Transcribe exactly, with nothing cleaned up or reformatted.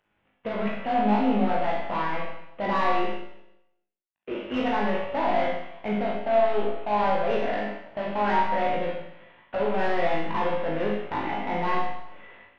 there were so many more red flags that I even understood until so far later, so far after it was over and I was removed from it. And that's